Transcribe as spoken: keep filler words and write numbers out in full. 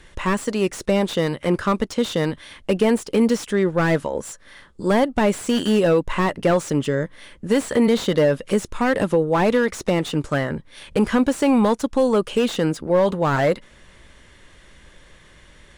capacity expansion and competition against industry rivals. Led by C E O Pat Gelsinger, this initiative is part of a wider expansion plan, encompassing multiple locations worldwide.